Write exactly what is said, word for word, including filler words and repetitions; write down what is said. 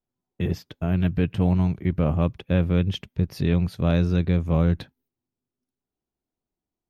Ist eine Betonung überhaupt erwünscht beziehungsweise gewollt?